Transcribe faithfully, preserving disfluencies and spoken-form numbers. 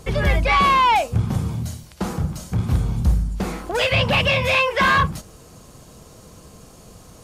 To the day! We've been kicking things off